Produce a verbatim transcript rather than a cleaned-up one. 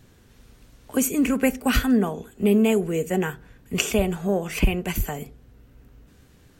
Oes unrhyw beth gwahanol neu newydd yna yn lle'n holl hen bethau?